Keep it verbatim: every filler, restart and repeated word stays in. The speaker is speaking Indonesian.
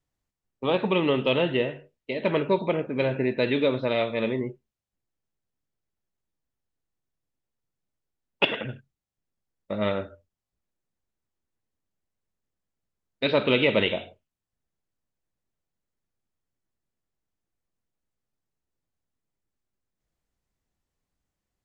Cuma aku belum nonton aja. Kayak temanku aku pernah pernah cerita juga masalah film ini. Heeh. Terus satu lagi apa nih Kak?